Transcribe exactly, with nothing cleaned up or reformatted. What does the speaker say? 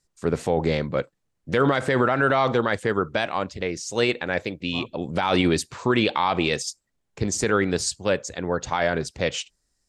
for the full game, but they're my favorite underdog. They're my favorite bet on today's slate. And I think the wow. value is pretty obvious considering the splits and where Taillon is pitched